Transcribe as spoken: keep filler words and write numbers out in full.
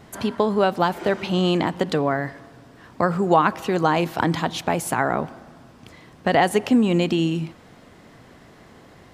People who have left their pain at the door, or who walk through life untouched by sorrow. But as a community,